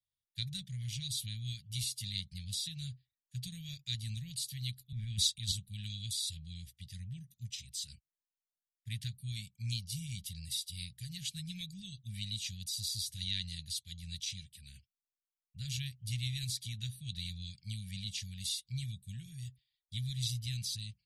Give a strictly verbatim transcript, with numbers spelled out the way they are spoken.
когда провожал своего десятилетнего сына, которого один родственник увез из Укулева с собою в Петербург учиться. При такой недеятельности, конечно, не могло увеличиваться состояние господина Чиркина. Даже деревенские доходы его не увеличивались ни в Укулеве, его резиденции,